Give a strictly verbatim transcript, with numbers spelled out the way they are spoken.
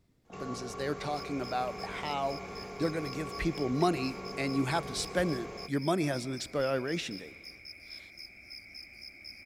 Is they're talking about how they're going to give people money and you have to spend it. Your money has an expiration date.